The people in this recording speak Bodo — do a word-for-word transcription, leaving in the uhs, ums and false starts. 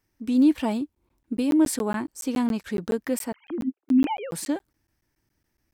बिनिफ्राय बे मोसौआ सिगांनिख्रुइबो गोसासिन मिथिनायावसो